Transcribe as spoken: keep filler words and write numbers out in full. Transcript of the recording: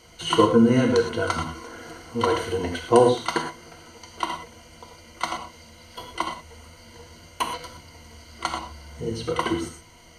Stop in there, but um, we'll wait for the next pulse. It's about two